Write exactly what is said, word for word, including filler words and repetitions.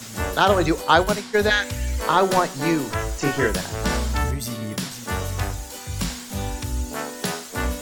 Not only do I want to hear that, I want you to hear that. Musique libre.